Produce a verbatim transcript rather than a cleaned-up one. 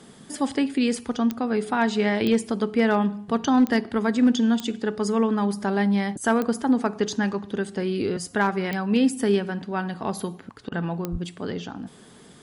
W tej chwili jest w początkowej fazie, jest to dopiero początek. Prowadzimy czynności, które pozwolą na ustalenie całego stanu faktycznego, który w tej sprawie miał miejsce i ewentualnych osób, które mogłyby być podejrzane.